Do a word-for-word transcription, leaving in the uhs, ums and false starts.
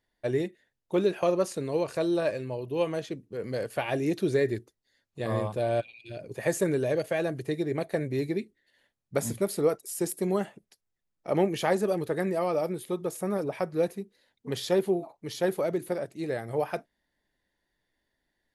عليه، كل الحوار بس إن هو خلّى الموضوع ماشي ب م فعاليته زادت، يعني آه. أنت بتحس إن اللعيبة فعلًا بتجري مَكَن بيجري، بس إمم. في نفس الوقت الsystem واحد. عمومًا مش عايز أبقى متجني أوي على أرن سلوت، بس أنا لحد دلوقتي مش شايفه مش شايفه قابل فرقة تقيلة، يعني هو حت